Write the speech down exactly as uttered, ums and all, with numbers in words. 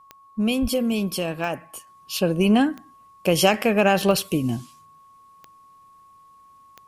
Menja, menja, gat, sardina, que ja cagaràs l'espina.